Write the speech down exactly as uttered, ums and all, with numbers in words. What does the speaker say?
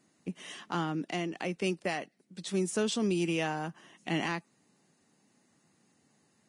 Um, and I think that between social media and act